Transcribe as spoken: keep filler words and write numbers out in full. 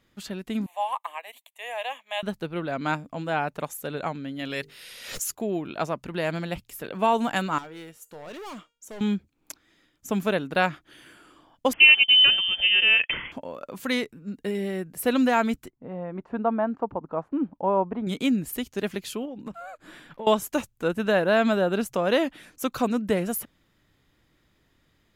forskjellige ting. Hva er det riktig å gjøre med dette problemet? Om det er trass eller amming eller skole, altså problemer med lekser, hva nå enn er vi står i da, som, som foreldre. Og fordi eh, selv om det er mitt, eh, mitt fundament for podcasten, å bringe innsikt og refleksjon og støtte til dere med det dere står i, så kan jo det i seg